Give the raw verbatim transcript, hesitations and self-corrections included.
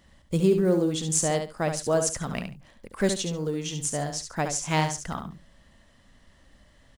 The Hebrew illusion said Christ was coming. The Christian illusion says Christ has come.